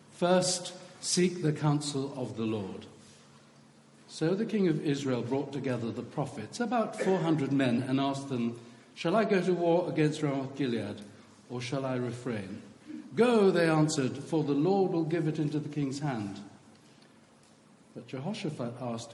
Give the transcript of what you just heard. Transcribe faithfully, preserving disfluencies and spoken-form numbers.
First, seek the counsel of the Lord. So the king of Israel brought together the prophets, about four hundred men, and asked them, "Shall I go to war against Ramoth-Gilead, or shall I refrain?" "Go," they answered, "for the Lord will give it into the king's hand." But Jehoshaphat asked,